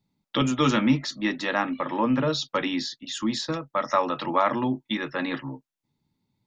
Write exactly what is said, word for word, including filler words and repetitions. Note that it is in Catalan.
Tots dos amics viatjaran per Londres, París i Suïssa per tal de trobar-lo i detenir-lo.